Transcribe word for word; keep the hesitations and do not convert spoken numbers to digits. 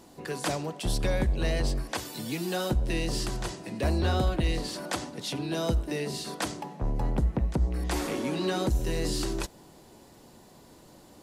Cause I want you skirtless, and you know this, and I know this, that you know this, and you know this.